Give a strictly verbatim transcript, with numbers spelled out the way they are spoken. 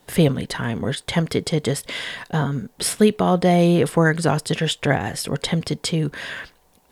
family time. We're tempted to just um, sleep all day if we're exhausted or stressed. We're tempted to